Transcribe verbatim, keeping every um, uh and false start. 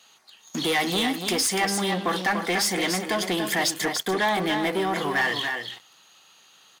De allí que sean muy importantes elementos de infraestructura en el medio rural.